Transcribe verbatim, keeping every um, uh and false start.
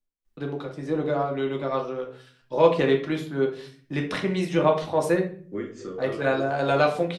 Démocratiser le, gara- le, le garage rock, il y avait plus le, les prémices du rap français, Oui, c'est vrai. avec la, la, la, la funk